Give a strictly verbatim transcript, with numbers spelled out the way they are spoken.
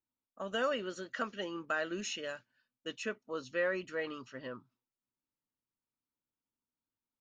Although he was accompanied by Lucia, the trip was very draining for him.